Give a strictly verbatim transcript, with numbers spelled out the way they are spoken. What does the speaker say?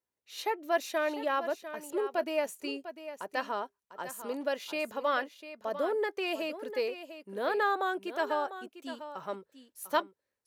षड् वर्षाणि यावत् अस्मिन् पदे अस्ति, अतः अस्मिन् वर्षे भवान् पदोन्नतेः कृते न नामाङ्कितः इति अहं स्तब्धः।